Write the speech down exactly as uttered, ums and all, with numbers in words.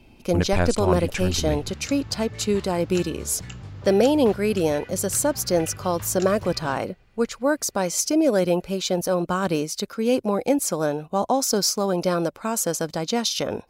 injectable medication to treat type two diabetes. The main ingredient is a substance called semaglutide, which works by stimulating patients' own bodies to create more insulin while also slowing down the process of digestion.